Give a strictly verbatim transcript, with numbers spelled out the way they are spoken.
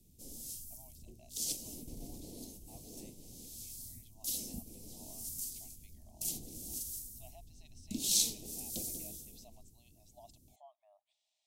I've always said that. I would say it's as weird as you want to get out of the car and you're trying to figure it all out. So I have to say the same thing is going to happen, I guess, if someone's lo- has lost a partner